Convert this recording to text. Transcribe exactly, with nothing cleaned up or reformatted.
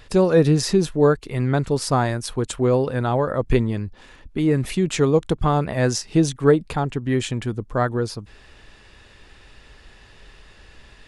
Still, it is his work in mental science which will, in our opinion, be in future looked upon as his great contribution to the progress of